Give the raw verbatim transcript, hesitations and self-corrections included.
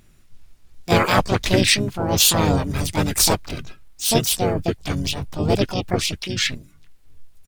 Their application for asylum has been accepted, since they are victims of political persecution.